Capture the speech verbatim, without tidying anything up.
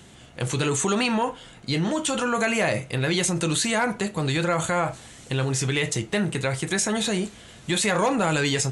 En Futaleufú fue lo mismo, y en muchas otras localidades. En la Villa Santa Lucía antes, cuando yo trabajaba en la municipalidad de Chaitén, que trabajé tres años ahí, yo hacía rondas a la Villa Santa